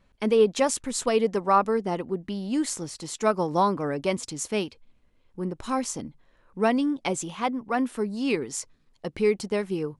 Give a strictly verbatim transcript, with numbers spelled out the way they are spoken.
and they had just persuaded the robber that it would be useless to struggle longer against his fate, when the parson, running as he hadn't run for years, appeared to their view.